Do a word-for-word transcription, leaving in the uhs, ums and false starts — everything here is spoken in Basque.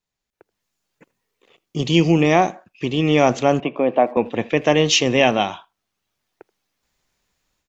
Hirigunea Pirinio Atlantikoetako prefetaren xedea da.